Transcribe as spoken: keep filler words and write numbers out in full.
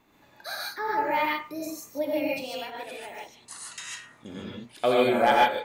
I'll wrap this liver jam up in a present. Mm-hmm. Oh, you're gonna wrap it?